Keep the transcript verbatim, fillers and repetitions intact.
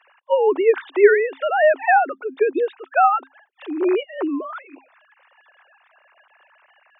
Oh, the experience that I have had of the goodness of God to me and mine.